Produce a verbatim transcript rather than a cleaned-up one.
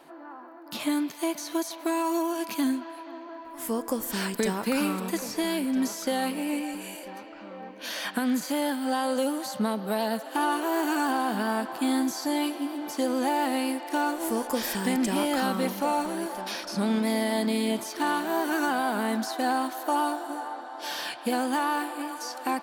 Can't fix what's broken. Vocalfy dot com. Repeat the same mistake until I lose my breath. I can't seem to let you go. Vocalfy dot com. Been here before, so many times fell for your lies. I